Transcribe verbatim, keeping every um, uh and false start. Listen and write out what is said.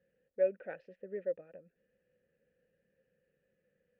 Road crosses the river bottom.